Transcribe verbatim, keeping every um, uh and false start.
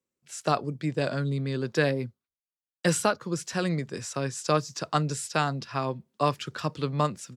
that would be their only meal a day. As Satko was telling me this, I started to understand how, after a couple of months of